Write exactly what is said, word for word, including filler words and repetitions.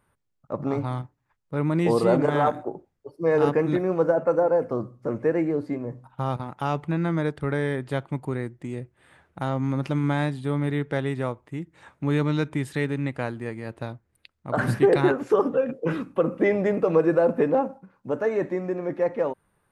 हाँ अपनी। हाँ। पर मनीष और जी मैं, अगर आपको उसमें अगर आपने, कंटिन्यू मजा आता जा रहा है तो चलते रहिए उसी में। हाँ हाँ, आपने ना मेरे थोड़े जख्म कुरेद दिए। आ, मतलब मैं, जो मेरी पहली जॉब थी, मुझे मतलब तीसरे ही दिन निकाल दिया गया था। अब उसकी कहाँ। सो पर तीन दिन तो मजेदार थे ना, बताइए तीन दिन में क्या क्या हुआ।